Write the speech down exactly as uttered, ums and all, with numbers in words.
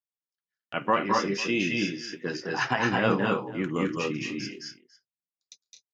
I brought you, I brought some, you some cheese, cheese because I know, I know you love, you love cheese. cheese.